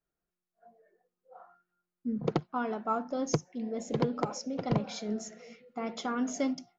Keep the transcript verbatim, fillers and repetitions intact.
All about those invisible cosmic connections that transcend